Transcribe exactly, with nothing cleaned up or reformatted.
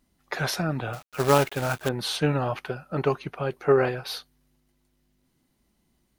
Cassander arrived in Athens soon after and occupied Piraeus.